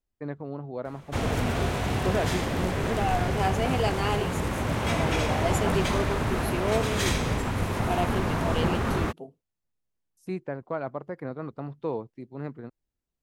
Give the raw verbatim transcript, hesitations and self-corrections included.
tener como una jugada más completa. Cosas así. Claro, o sea, haces el análisis para llegar a ese tipo de conclusiones para que mejore el equipo. Sí, tal cual. Aparte de que nosotros anotamos todo. Tipo, un ejemplo,